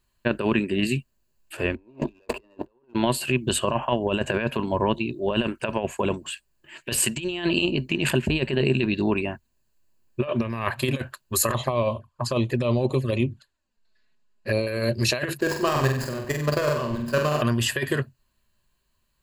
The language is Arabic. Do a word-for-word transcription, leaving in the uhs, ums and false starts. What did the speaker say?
دوري انجليزي، فاهمني. لكن الدوري المصري بصراحه ولا تابعته المره دي ولا متابعه في ولا موسم. بس اديني يعني ايه، اديني خلفيه كده ايه اللي بيدور يعني. لا ده انا هحكي لك بصراحه، حصل كده موقف غريب. آه، مش عارف تسمع من سنتين مثلا او من سنه، انا مش فاكر.